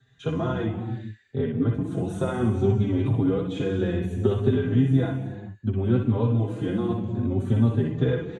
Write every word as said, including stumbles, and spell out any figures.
שמאי, באמת מפורסם, זוג עם איכויות של סדרת טלוויזיה, דמויות מאוד מאופיינות, מאופיינות היטב,